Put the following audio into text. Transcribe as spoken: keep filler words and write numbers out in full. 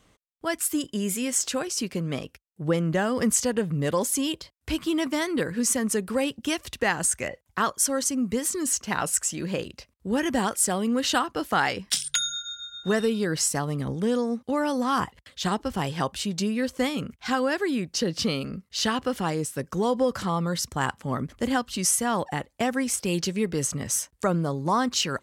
What's the easiest choice you can make? Window instead of middle seat? Picking a vendor who sends a great gift basket? Outsourcing business tasks you hate? What about selling with Shopify? Whether you're selling a little or a lot, Shopify helps you do your thing, however you cha-ching. Shopify is the global commerce platform that helps you sell at every stage of your business. From the launch your